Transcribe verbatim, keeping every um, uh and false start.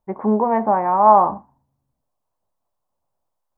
네, 궁금해서요.